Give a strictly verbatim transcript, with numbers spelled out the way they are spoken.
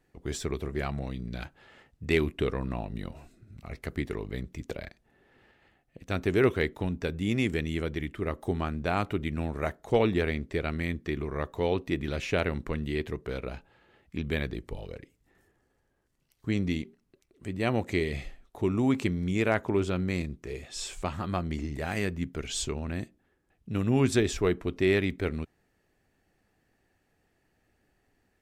Questo lo troviamo in Deuteronomio, al capitolo ventitré. E tant'è vero che ai contadini veniva addirittura comandato di non raccogliere interamente i loro raccolti e di lasciare un po' indietro per il bene dei poveri. Quindi vediamo che colui che miracolosamente sfama migliaia di persone non usa i suoi poteri per nutrire.